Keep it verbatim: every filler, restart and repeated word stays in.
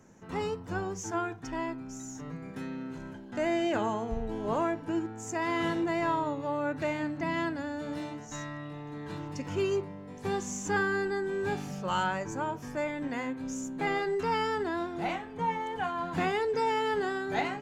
Pecos or Tex. They all wore boots and they all wore bandanas to keep the sun and the flies off their necks. Bandana, bandana, bandana, bandana.